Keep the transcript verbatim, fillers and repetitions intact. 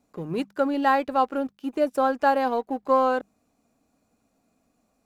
कमीत कमी लायट वापरून कितें चलता रे हो कुकर!